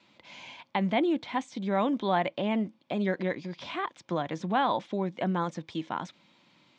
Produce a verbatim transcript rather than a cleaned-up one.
And then you tested your own blood and, and your, your, your cat's blood as well for amounts of P FAS.